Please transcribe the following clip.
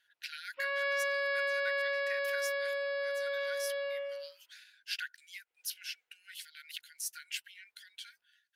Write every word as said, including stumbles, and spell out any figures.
Klar kann man das auch an seiner Qualität festmachen, weil seine Leistung eben auch stagnierten zwischendurch, weil er nicht konstant spielen konnte.